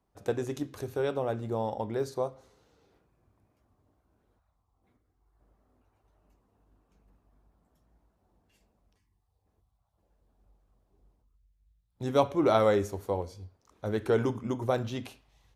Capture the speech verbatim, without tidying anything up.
T'as des équipes préférées dans la ligue en- anglaise, toi? Liverpool, ah ouais, ils sont forts aussi. Avec euh, Luke, Luke Van Dijk.